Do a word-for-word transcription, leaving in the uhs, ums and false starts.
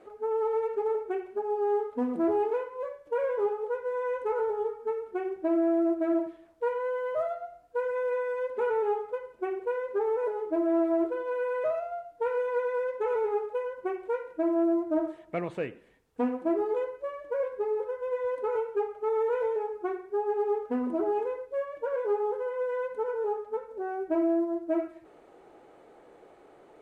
But we'll see.